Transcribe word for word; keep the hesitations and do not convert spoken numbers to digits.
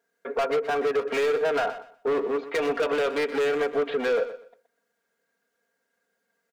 पाकिस्तान के जो प्लेयर है ना, उसके मुकाबले अभी प्लेयर में कुछ